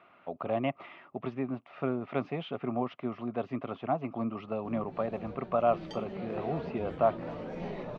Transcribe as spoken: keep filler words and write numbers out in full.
A Ucrânia. O presidente francês afirmou hoje que os líderes internacionais, incluindo os da União Europeia, devem preparar-se para que a Rússia ataque